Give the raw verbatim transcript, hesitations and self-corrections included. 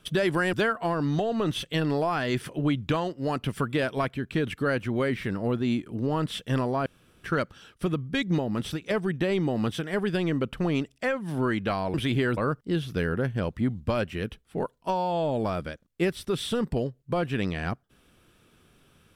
Dave Ramsey, there are moments in life we don't want to forget, like your kid's graduation or the once-in-a-life trip. For the big moments, the everyday moments, and everything in between, every dollar here is there to help you budget for all of it. It's the Simple Budgeting app.